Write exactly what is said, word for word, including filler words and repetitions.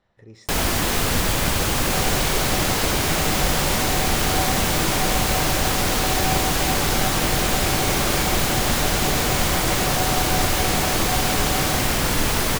Cristo.